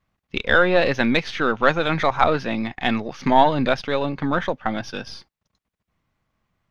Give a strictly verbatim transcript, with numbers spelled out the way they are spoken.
The area is a mixture of residential housing and small industrial and commercial premises.